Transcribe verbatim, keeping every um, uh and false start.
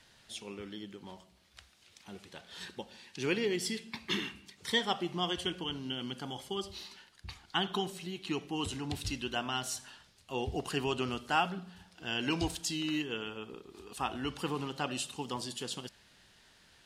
sur le lit de mort à l'hôpital. Bon, je vais lire ici très rapidement Rituel pour une métamorphose, un conflit qui oppose le Mufti de Damas au, au prévôt de notable. Euh, le Mufti, euh, enfin le prévôt de notable, il se trouve dans une situation